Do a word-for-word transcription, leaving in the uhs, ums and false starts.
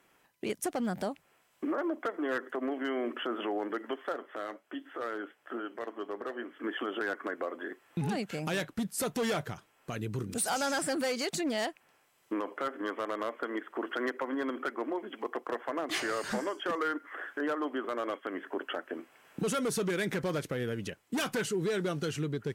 Co pan na to? No, no pewnie, jak to mówią, przez żołądek do serca. Pizza jest bardzo dobra, więc myślę, że jak najbardziej. No i pięknie. A jak pizza, to jaka, panie burmistrzu? Z ananasem wejdzie, czy nie? No pewnie, z ananasem i z kurczakiem. Nie powinienem tego mówić, bo to profanacja ponoć, ale ja lubię z ananasem i z kurczakiem. Możemy sobie rękę podać, panie Dawidzie. Ja też uwielbiam, też lubię te